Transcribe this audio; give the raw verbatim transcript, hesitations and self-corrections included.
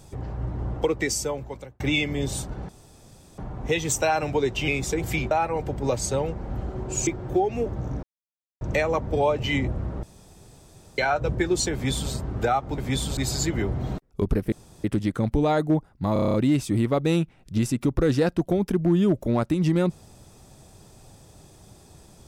proteção contra crimes, registraram boletins, enfim, daram à população sobre como ela pode ser guiada pelos serviços da Polícia Civil. O prefeito de Campo Largo, Maurício Rivabem, disse que o projeto contribuiu com o atendimento